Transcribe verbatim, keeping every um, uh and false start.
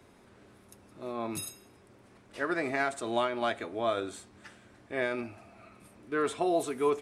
Um, everything has to line like it was, and there's holes that go